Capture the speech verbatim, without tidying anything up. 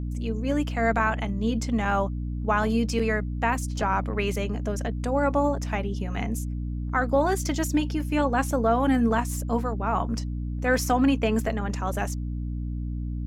you really care about and need to know while you do your best job raising those adorable tiny humans. Our goal is to just make you feel less alone and less overwhelmed. There are so many things that no one tells us,